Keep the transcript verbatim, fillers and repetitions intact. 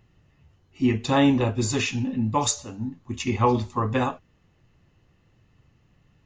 He obtained a position in Boston which he held for about